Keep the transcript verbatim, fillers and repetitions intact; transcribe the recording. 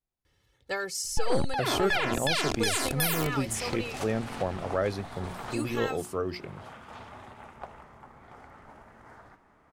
There are so many. A surf can also be a similarly shaped landform arising from fluvial erosion.